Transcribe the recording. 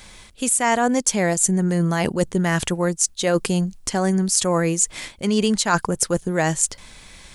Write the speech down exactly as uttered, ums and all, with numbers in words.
He sat on the terrace in the moonlight with them afterwards, joking, telling them stories, and eating chocolates with the rest.